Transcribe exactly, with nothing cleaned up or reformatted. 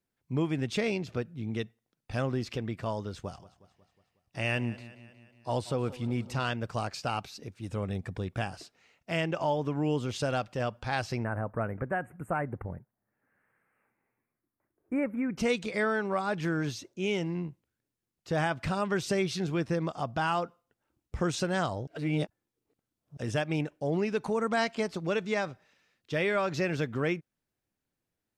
moving the chains, but you can get penalties can be called as well. And also, if you need time, the clock stops if you throw an incomplete pass. And all the rules are set up to help passing, not help running. But that's beside the point. If you take Aaron Rodgers in to have conversations with him about personnel, does that mean only the quarterback gets? What if you have Jair Alexander's a great